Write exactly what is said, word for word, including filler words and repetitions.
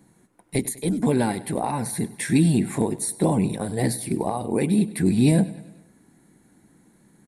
It's impolite to ask a tree for its story unless you are ready to hear